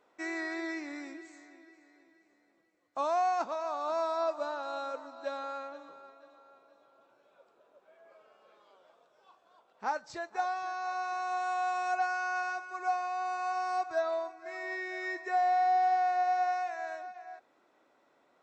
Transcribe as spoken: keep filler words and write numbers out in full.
آوردم هرچه دارم را به امید